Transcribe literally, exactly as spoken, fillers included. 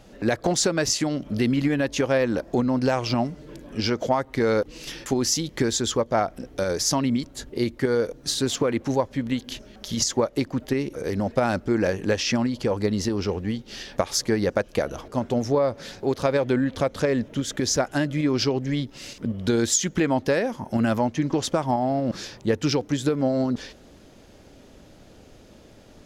La consommation des milieux naturels au nom de l'argent, je crois qu'il faut aussi que ce ne soit pas euh, sans limite et que ce soit les pouvoirs publics qui soient écoutés et non pas un peu la, la chienlit qui est organisée aujourd'hui parce qu'il n'y a pas de cadre. Quand on voit au travers de l'Ultra-Trail tout ce que ça induit aujourd'hui de supplémentaires, on invente une course par an, il y a toujours plus de monde.